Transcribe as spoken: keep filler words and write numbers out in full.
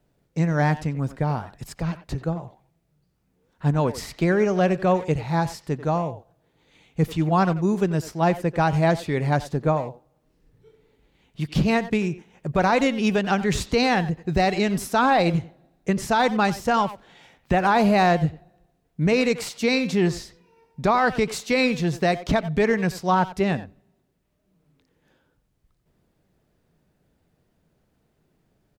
interacting with God. It's got to go. I know it's scary to let it go. It has to go. If you want to move in this life that God has for you, it has to go. You can't be, but I didn't even understand that inside, inside myself, that I had made exchanges, dark exchanges that kept bitterness locked in.